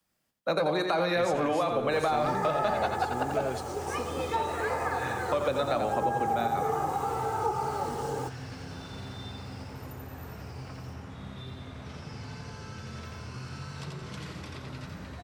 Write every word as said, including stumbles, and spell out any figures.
ตั้งแต่ผมติดตามมาเยอะผมรู้ว่าผมไม่ได้บ้าคนเป็นต้นแบบผมขอบพระคุณมากครับ